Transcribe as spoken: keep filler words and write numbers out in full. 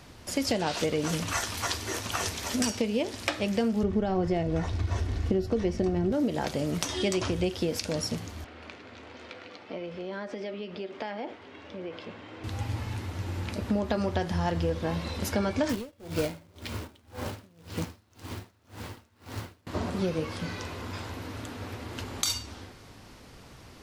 से चलाते रहिए, फिर ये एकदम भुरभुरा हो जाएगा। फिर उसको बेसन में हम लोग मिला देंगे। ये देखिए देखिए इसको ऐसे, ये देखिए यहाँ से जब ये गिरता है, ये देखिए एक मोटा मोटा धार गिर रहा है, इसका मतलब ये हो गया है। ये देखिए